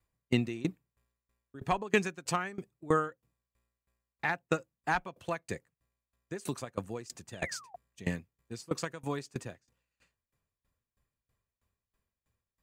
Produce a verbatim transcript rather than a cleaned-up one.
Indeed. Republicans at the time were at the apoplectic. This looks like a voice to text, Jan. This looks like a voice to text.